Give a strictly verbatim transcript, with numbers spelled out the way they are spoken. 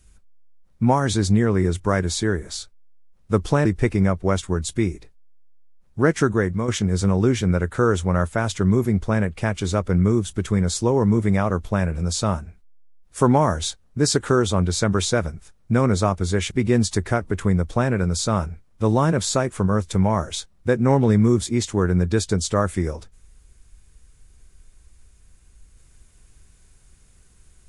Mars is nearly as bright as Sirius. The planet picking up westward speed. Retrograde motion is an illusion that occurs when our faster-moving planet catches up and moves between a slower-moving outer planet and the Sun. For Mars, this occurs on December seventh, known as opposition, begins to cut between the planet and the Sun, the line of sight from Earth to Mars, that normally moves eastward in the distant star field.